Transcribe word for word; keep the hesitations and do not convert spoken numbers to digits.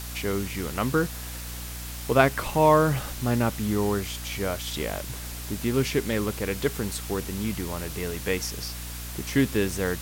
shows you a number. Well, that car might not be yours just yet. The dealership may look at a different score than you do on a daily basis. The truth is, there are